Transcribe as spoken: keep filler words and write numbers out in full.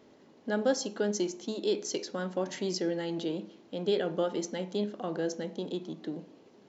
Number sequence is T eight six one four three Zero nine J and Date of birth is nineteenth August nineteen eighty two